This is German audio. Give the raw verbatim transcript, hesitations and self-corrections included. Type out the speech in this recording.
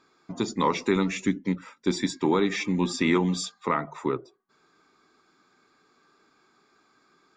bekanntesten Ausstellungsstücken des Historischen Museums Frankfurt.